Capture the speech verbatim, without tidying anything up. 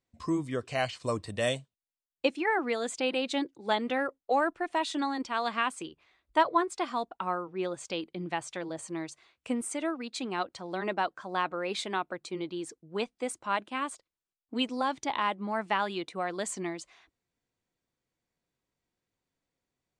Prove your cash flow today. If you're a real estate agent, lender, or professional in Tallahassee that wants to help our real estate investor listeners, consider reaching out to learn about collaboration opportunities with this podcast. We'd love to add more value to our listeners